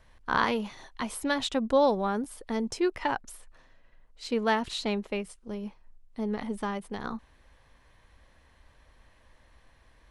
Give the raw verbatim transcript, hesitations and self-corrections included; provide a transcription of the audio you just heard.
I I smashed a bowl once, and two cups. She laughed shamefacedly and met his eyes now.